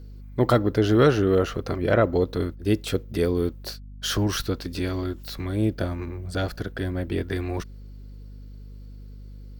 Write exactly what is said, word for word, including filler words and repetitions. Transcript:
Ну, как бы ты живешь, живешь, вот там я работаю, дети что-то делают, Шур что-то делает, мы там завтракаем, обедаем, ужинаем.